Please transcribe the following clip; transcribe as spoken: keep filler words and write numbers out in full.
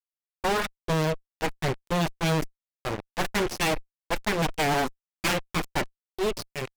different pieces, different materials, and each